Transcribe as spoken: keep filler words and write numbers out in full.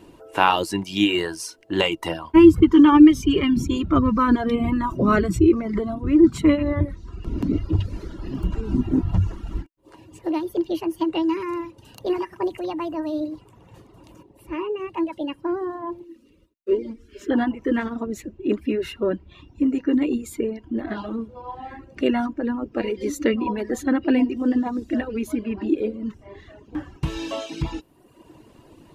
thousand years later. Guys, dito na kami C M C. Pababa na rin. Nakuha lang si Imelda ng wheelchair. So guys, infusion center na. Tinulak ako ni Kuya, by the way. Sana tanggapin ako. So nandito na nga kami sa infusion. Hindi ko naisip na ano, kailangan pala magpa-register ni Imelda. Sana pala hindi muna namin pinauwi si B B N.